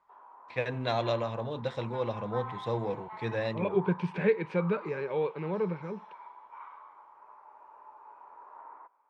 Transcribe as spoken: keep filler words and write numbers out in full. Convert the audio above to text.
كان على الأهرامات، دخل جوه الأهرامات وصور وكده يعني اه، و... وكانت تستحق تصدق يعني. أو انا مره دخلت